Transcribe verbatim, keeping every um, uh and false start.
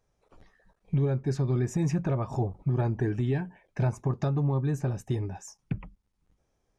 Durante su adolescencia trabajó, durante el día, transportando muebles a las tiendas.